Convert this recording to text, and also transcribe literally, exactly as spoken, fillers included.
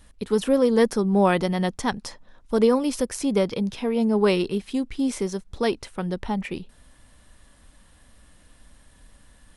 It was really little more than an attempt, for they only succeeded in carrying away a few pieces of plate from the pantry.